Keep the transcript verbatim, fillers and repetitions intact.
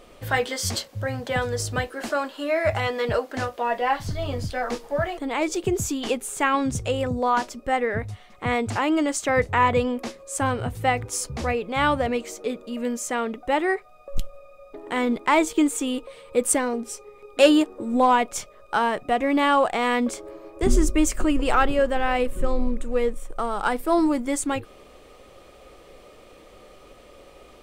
If I just bring down this microphone here and then open up Audacity and start recording, then as you can see, it sounds a lot better. And I'm gonna start adding some effects right now that makes it even sound better. And as you can see, it sounds a lot uh, better now. And this is basically the audio that I filmed with, uh, I filmed with this mic.